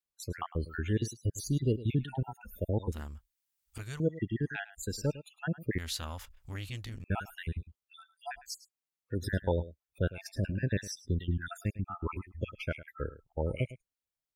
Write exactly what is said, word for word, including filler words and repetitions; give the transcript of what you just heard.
surround urges and see that you don't have to follow them. A good way to do that is to set up time for yourself where you can do nothing but relax. For example, for the next ten minutes, you can do nothing but read a book chapter or